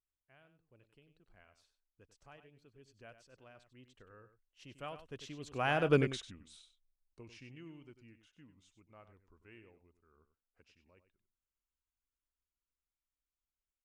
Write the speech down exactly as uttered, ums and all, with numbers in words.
And when it came to pass that tidings of his debts at last reached her, she felt that she was glad of an excuse, though she knew that the excuse would not have prevailed with her had she liked it.